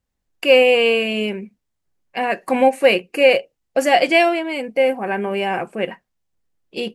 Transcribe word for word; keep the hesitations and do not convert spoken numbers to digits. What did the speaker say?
que, ah, ¿cómo fue? Que, o sea, ella obviamente dejó a la novia afuera y